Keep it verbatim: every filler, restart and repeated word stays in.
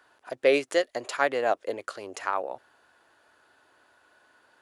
I bathed it and tied it up in a clean towel.